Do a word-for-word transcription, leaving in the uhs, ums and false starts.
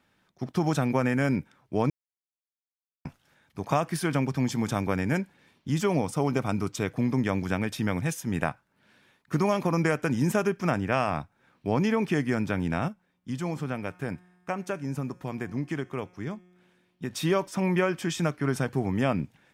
국토부 장관에는 원, 또 과학기술정보통신부 장관에는 이종호 서울대 반도체 공동연구장을 지명을 했습니다. 그동안 거론되었던 인사들뿐 아니라 원희룡 기획위원장이나 이종호 소장 같은 깜짝 인선도 포함돼 눈길을 끌었고요. 지역 성별 출신 학교를 살펴보면